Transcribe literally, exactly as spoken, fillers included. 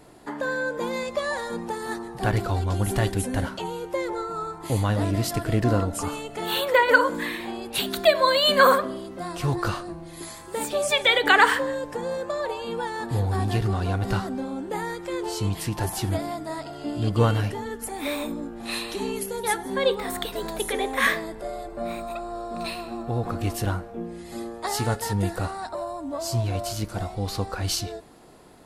誰かを守りたいと言ったらお前は許してくれるだろうか。いいんだよ、生きてもいいの。今日か。信じてるから。もう逃げるのはやめた。染みついた自分拭わない。やっぱり助けに来てくれた。桜花月覧しがつむいか深夜いちじから放送開始。